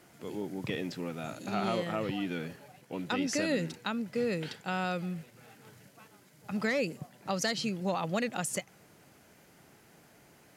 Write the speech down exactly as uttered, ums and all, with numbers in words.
But we'll, we'll get into all of that. How, yeah. how are you though on day I'm seven? Good. I'm good. Um, I'm great. I was actually, well, I wanted us to